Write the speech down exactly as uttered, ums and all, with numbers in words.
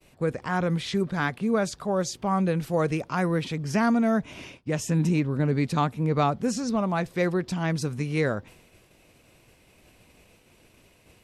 with Adam Schupak, U S correspondent for the Irish Examiner. Yes, indeed, we're going to be talking about, this is one of my favorite times of the year.